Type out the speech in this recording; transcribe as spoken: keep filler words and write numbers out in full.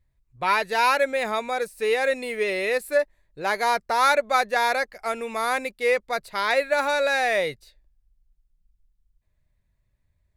बाजारमे हमर शेयर निवेश लगातार बाजारक अनुमानकेँ पछाड़ि रहल अछि।